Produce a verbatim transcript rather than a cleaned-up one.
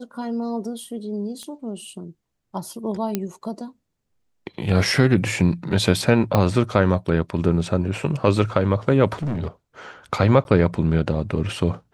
kaymağı aldığın sürece niye soruyorsun? Asıl olay yufkada. Ya şöyle düşün. Mesela sen hazır kaymakla yapıldığını sanıyorsun. Hazır kaymakla yapılmıyor. Kaymakla yapılmıyor daha doğrusu o.